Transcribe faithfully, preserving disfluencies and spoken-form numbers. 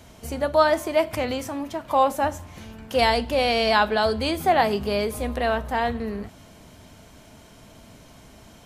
Sí te puedo decir es que él hizo muchas cosas que hay que aplaudírselas y que él siempre va a estar